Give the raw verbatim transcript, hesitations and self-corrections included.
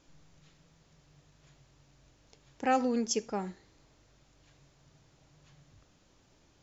про лунтика